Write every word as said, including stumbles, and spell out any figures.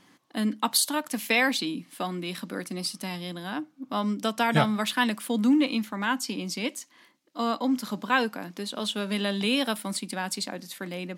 een abstracte versie van die gebeurtenissen te herinneren. Omdat daar dan ja. waarschijnlijk voldoende informatie in zit uh, om te gebruiken. Dus als we willen leren van situaties uit het verleden,